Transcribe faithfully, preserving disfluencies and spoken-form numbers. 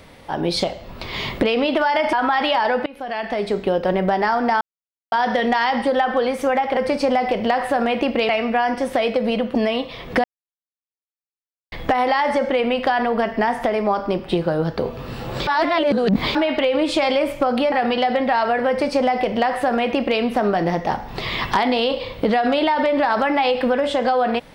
પામી છે। પ્રેમી દ્વારા મારી આરોપી ફરાર થઈ ચૂક્યો હતો અને બનાવના બાદ નાયબ જિલ્લા પોલીસ વડા કચ્છ છેલ્લા કેટલાક સમયથી ક્રાઇમ બ્રાન્ચ સહિત વીરપુરની પહેલા જ પ્રેમિકાનું ઘટના સ્થળે મોત નીપજી ગયું હતું। મેં પ્રેમી શૈલેષ પગિયા રમીલાબેન રાવળ વચ્ચે છેલ્લા કેટલાક સમયથી પ્રેમ સંબંધ હતા અને રમીલાબેન રાવળના એક વર્ષ અગાઉ અન્ય